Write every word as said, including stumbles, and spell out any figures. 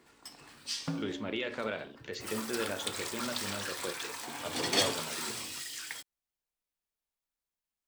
Luis María Cabral, presidente de la Asociación Nacional de Jueces, apoyó a Bonadío.